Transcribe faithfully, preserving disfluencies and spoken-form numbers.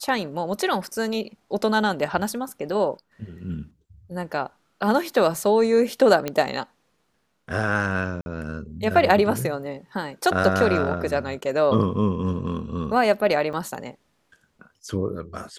社員ももちろん普通に大人なんで話しますけど、うんうん。なんかあの人はそういう人だみたいな、ああ、やっぱりありまなるほどね。すよね。はい。ちょっと距離を置くじゃなああ、いけど、うんうんうんうんうん。はやっぱりありましたね。そうだ、まあ、